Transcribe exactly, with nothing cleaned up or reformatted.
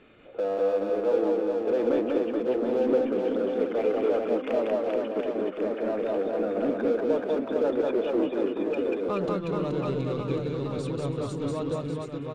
Trei meciuri, două meciuri despre care Antoniul ăla de din măsura